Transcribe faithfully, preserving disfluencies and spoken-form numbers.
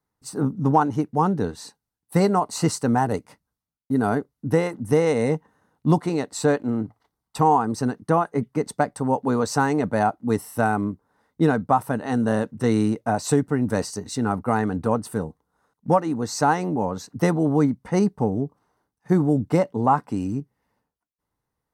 the one-hit wonders. They're not systematic. You know, they're, they're looking at certain times, and it it gets back to what we were saying about with, um, you know, Buffett and the, the uh, super investors, you know, of Graham and Doddsville. What he was saying was there will be people who will get lucky